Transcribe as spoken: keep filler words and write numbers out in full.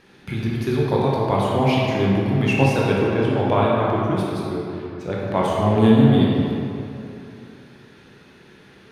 Depuis le début de saison, Quentin, tu en parles souvent, je sais que tu l'aimes beaucoup, mais je pense que ça peut être l'occasion d'en parler un peu plus parce que c'est vrai qu'on parle souvent de Miami, mais